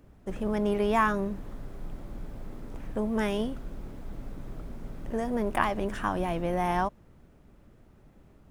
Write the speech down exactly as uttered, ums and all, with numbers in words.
หรือพิมพ์วันนี้หรือยังรู้ไหมเรื่องนั้นกลายเป็นข่าวใหญ่ไปแล้ว